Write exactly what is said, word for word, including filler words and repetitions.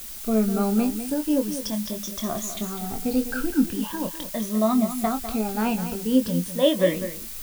For a moment, Sylvia was tempted to tell Estralla that it couldn't be helped as long as South Carolina believed in slavery.